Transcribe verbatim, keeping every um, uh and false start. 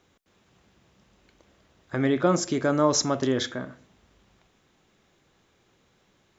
американский канал смотрешка